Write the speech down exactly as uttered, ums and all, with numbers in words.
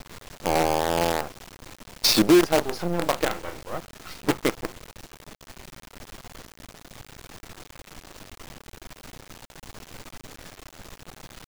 어, 집을 사도 삼 년밖에 안 가는 거야?